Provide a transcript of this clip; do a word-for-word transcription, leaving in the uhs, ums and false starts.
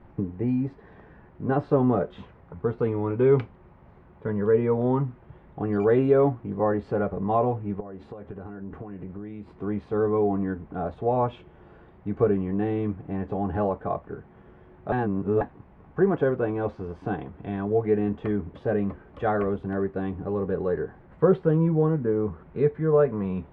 These, not so much. The first thing you want to do, turn your radio on. On your radio, you've already set up a model. You've already selected one hundred twenty degrees, three servo on your uh, swash. You put in your name, and it's on helicopter. And the, pretty much everything else is the same. And we'll get into setting gyros and everything a little bit later. First thing you want to do, if you're like me,